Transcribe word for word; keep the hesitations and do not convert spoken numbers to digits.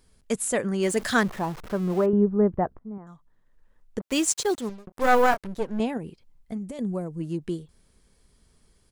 It certainly is a contrast from the way you've lived up to now. But these children will grow up and get married, and then where will you be?